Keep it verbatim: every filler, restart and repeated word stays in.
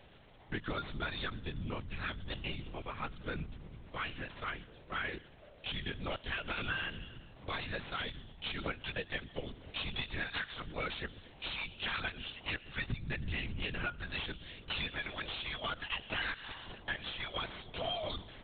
Because Maryam did not have the aid of a husband by her side, right? She did not have a man by her side. She went to the temple. She did her acts of worship. She challenged everything that came in her position, even when she was attacked and she was told